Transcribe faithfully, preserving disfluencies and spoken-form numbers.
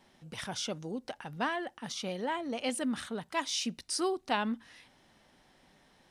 בחשבות, אבל השאלה לאיזה מחלקה שיבצו אותם